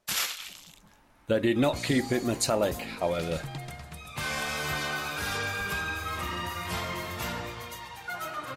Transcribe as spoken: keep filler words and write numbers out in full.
They did not keep it metallic, however.